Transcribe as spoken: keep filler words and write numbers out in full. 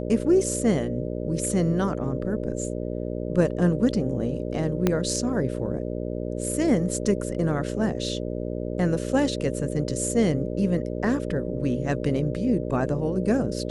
If we sin, we sin not on purpose, but unwittingly, and we are sorry for it. Sin sticks in our flesh, and the flesh gets us into sin even after we have been imbued by the Holy Ghost.